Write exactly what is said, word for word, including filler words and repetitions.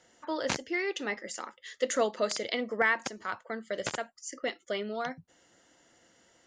Apple is superior to Microsoft, the troll posted and grabbed some popcorn for the subsequent flame war.